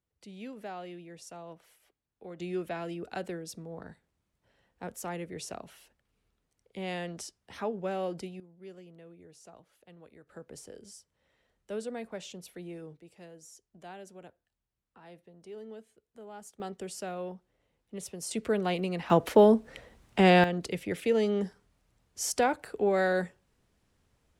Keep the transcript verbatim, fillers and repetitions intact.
Do you value yourself, or do you value others more outside of yourself? And how well do you really know yourself and what your purpose is? Those are my questions for you, because that is what I've been dealing with the last month or so, and it's been super enlightening and helpful. And if you're feeling stuck or